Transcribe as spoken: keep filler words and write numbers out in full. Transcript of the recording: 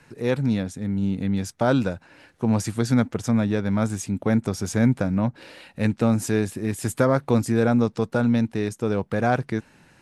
hernias en mi, en mi espalda, como si fuese una persona ya de más de cincuenta o sesenta, ¿no? Entonces, eh, se estaba considerando totalmente esto de operar, que